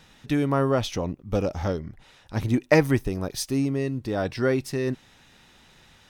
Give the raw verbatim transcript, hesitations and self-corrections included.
do in my restaurant, but at home. I can do everything like steaming, dehydrating.